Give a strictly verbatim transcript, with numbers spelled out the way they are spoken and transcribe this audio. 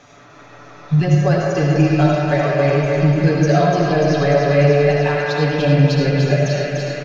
This western defunct railways includes only those railways that actually came into existence.